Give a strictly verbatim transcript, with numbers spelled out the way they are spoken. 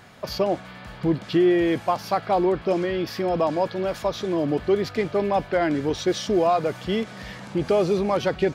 Porque passar calor também em cima da moto não é fácil não. O motor esquentando na perna e você suado aqui. Então às vezes uma jaqueta